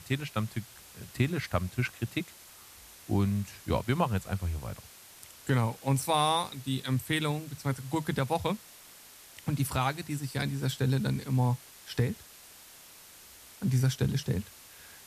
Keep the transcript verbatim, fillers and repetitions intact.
Telestammtisch, Telestammtisch-Kritik. Und ja, wir machen jetzt einfach hier weiter. Genau, und zwar die Empfehlung bzw. Gurke der Woche. Und die Frage, die sich ja an dieser Stelle dann immer stellt, an dieser Stelle stellt,